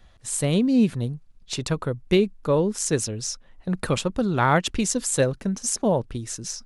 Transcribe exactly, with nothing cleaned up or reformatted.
The same evening she took her big gold scissors and cut up a large piece of silk into small pieces.